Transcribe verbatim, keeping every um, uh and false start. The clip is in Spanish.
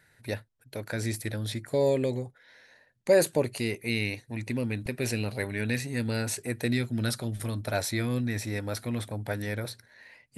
Ya, me toca asistir a un psicólogo, pues porque eh, últimamente pues en las reuniones y demás he tenido como unas confrontaciones y demás con los compañeros